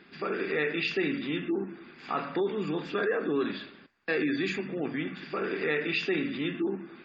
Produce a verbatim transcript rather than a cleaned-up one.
é, estendido a todos os outros vereadores. É, existe um convite é, estendido